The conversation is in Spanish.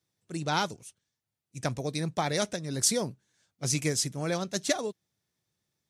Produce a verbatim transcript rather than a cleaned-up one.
privados y tampoco tienen pareo hasta en elección. Así que si tú no levantas chavos,